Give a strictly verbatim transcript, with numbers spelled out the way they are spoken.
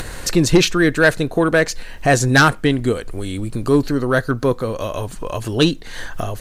Redskins' history of drafting quarterbacks has not been good. We we can go through the record book of of, of late, of